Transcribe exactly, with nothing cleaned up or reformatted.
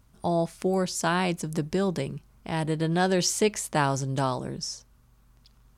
All four sides of the building added another six thousand dollars.